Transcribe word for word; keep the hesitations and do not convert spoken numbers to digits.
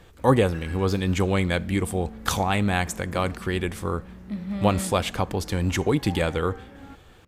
orgasming, who wasn't enjoying that beautiful climax that God created for mm-hmm. one flesh couples to enjoy together.